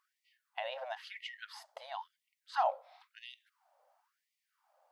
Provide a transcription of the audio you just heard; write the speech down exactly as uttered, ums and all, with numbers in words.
and even the future of steel. So,